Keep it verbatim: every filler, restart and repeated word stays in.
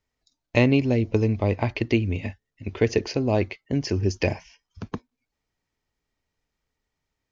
Any labeling by academia and critics alike until his death.